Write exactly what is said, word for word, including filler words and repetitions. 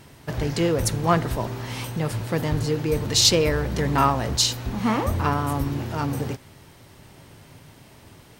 What they do, it's wonderful, you know, for them to be able to share their knowledge mm-hmm. um, um, with the